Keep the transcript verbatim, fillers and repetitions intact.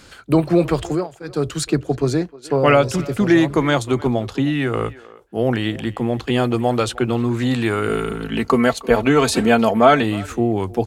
Donc où on peut retrouver en fait tout ce qui est proposé. Voilà, tout, tous les commerces de commenterie. Euh, bon, les, les commentriens demandent à ce que dans nos villes, euh, les commerces perdurent et c'est bien normal. Et il faut, pour